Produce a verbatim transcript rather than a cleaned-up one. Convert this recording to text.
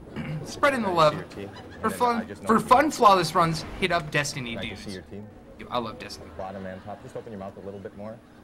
Spreading the love. For fun, for fun, flawless runs, hit up Destiny dudes. I love Destiny. Bottom and top. Just open your mouth a little bit more.